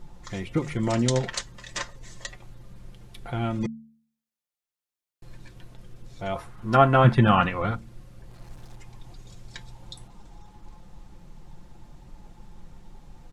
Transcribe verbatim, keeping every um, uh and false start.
a instruction manual and well, nine ninety-nine it were.